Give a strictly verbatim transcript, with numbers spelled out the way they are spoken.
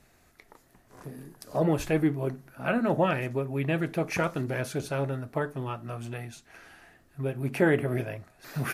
Almost everybody, I don't know why, but we never took shopping baskets out in the parking lot in those days. But we carried everything.